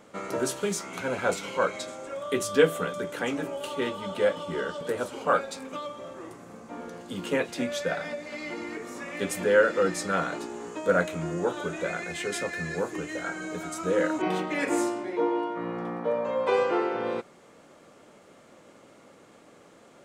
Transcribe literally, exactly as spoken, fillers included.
This place kind of has heart. It's different. The kind of kid you get here, they have heart. You can't teach that. It's there or it's not. But I can work with that. I sure as hell can work with that if it's there. Kiss me.